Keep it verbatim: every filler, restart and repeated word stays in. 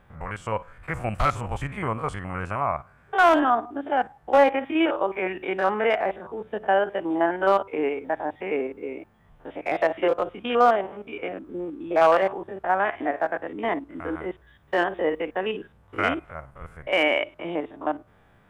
Por eso, ¿qué fue un falso positivo entonces, como le llamaba? No, no, o sea, puede que sí, o que el, el hombre haya justo estado terminando eh, la fase, de, o sea, que haya sido positivo en, en, y ahora justo estaba en la etapa terminal, entonces no se detecta virus. ¿Sí? Claro, claro, perfecto. Eh, es eso, bueno.